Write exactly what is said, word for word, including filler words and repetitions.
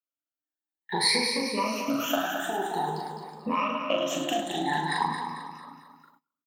Racistisch lijf nog vijfenvijftig, maar er is een ketting aan de gang.